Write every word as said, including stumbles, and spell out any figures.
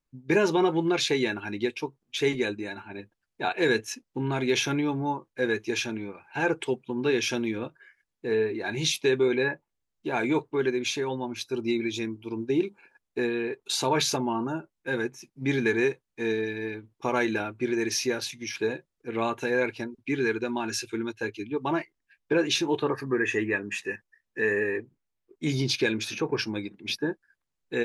Biraz bana bunlar şey yani hani ge- çok şey geldi yani hani ya evet bunlar yaşanıyor mu? Evet yaşanıyor. Her toplumda yaşanıyor. Ee, yani hiç de böyle ya yok böyle de bir şey olmamıştır diyebileceğim bir durum değil. Ee, savaş zamanı evet birileri e, parayla, birileri siyasi güçle rahata ererken birileri de maalesef ölüme terk ediliyor. Bana biraz işin o tarafı böyle şey gelmişti. Ee, ilginç gelmişti. Çok hoşuma gitmişti.